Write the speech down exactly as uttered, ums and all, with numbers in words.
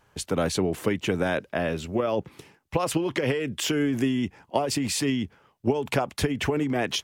yesterday, so we'll feature that as well. Plus, we'll look ahead to the I C C World Cup T twenty match